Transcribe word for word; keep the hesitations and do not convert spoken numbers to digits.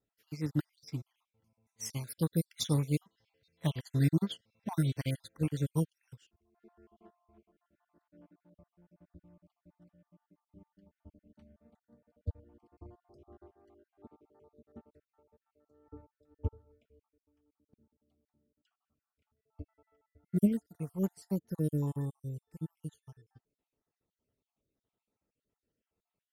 Επίσης Μαρκετίνγκ. Σε αυτό το επεισόδιο, καλεσμένος ο Ανδρέας Προλυζογόπουλος. Μόλις κυκλοφόρησε το καινούργιο σου άλμπουμ.